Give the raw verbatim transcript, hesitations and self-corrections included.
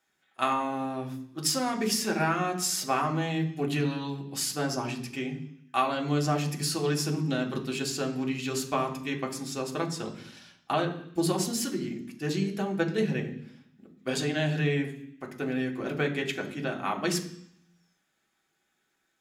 A docela bych se rád s vámi podělil o své zážitky, ale moje zážitky jsou velice nudné, protože jsem odjížděl zpátky, pak jsem se zase vracel. Ale pozval jsem si lidi, kteří tam vedli hry, veřejné hry, pak tam měli jako RPGčka a mají